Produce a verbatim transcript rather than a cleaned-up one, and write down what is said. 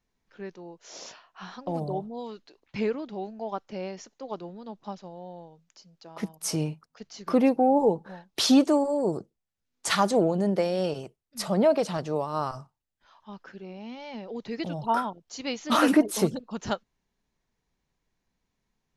그래도 아, 한국은 어, 너무 배로 더운 것 같아. 습도가 너무 높아서 진짜. 그치. 그치, 그치. 그리고 어. 비도 자주 오는데 음. 저녁에 자주 와. 아, 그래? 오, 되게 어, 그, 좋다. 집에 있을 아, 때도 그치. 오는 거잖아.